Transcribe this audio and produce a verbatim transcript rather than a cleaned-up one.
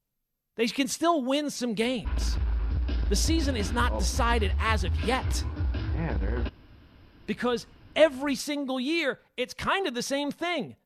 They can still win some games. The season is not oh. decided as of yet. Yeah, they're... Because every single year, it's kind of the same thing.